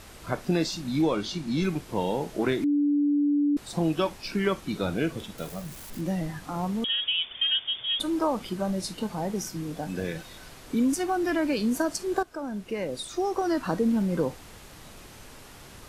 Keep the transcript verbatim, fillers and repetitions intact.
같은 해 십이월 십이일부터 올해 성적 출력 기간을 거쳤다고 합니다. 네, 아무 좀 더 기간을 지켜봐야겠습니다. 네. 임직원들에게 인사 청탁과 함께 수억 원을 받은 혐의로